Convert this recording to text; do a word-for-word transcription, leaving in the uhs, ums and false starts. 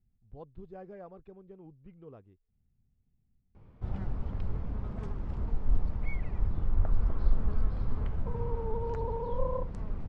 বদ্ধ জায়গায় আমার কেমন যেন উদ্বিগ্ন লাগে।